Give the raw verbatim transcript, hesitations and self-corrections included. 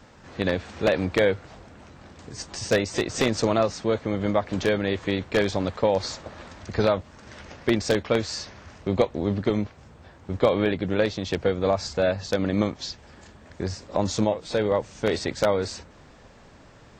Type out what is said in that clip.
you know, let him go. It's to say, seeing someone else working with him back in Germany if he goes on the course, because I've been so close. We've got we've become we've got a really good relationship over the last uh, so many months. Because on some so about thirty-six hours,